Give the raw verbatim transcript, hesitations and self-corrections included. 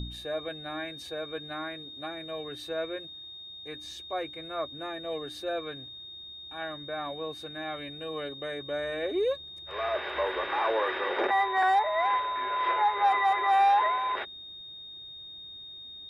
seven, nine, seven, nine, nine over seven. It's spiking up. nine over seven. Ironbound, Wilson Avenue, Newark, baby. Last about an hour ago.